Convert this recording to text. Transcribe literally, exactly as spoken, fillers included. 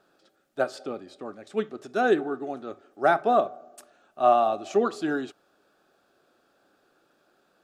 that study starting next week. But today we're going to wrap up uh, the short series